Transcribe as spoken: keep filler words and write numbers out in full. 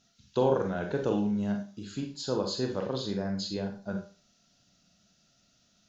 Torna a Catalunya i fixa la seva residència a